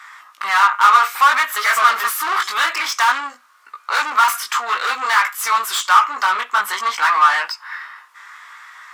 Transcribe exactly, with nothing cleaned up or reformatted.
Ja, aber voll witzig. Also man versucht wirklich dann irgendwas zu tun, irgendeine Aktion zu starten, damit man sich nicht langweilt.